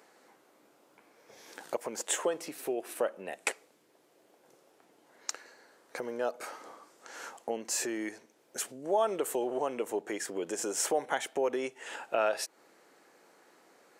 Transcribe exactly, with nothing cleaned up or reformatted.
Up on his twenty-four fret neck. Coming up onto this wonderful, wonderful piece of wood. This is a swamp ash body. Uh,